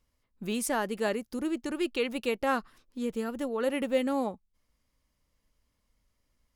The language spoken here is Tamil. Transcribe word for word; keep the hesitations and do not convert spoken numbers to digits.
விசா அதிகாரி துருவி துருவி கேள்வி கேட்டா எதையாவது உளறிடுவேனோ?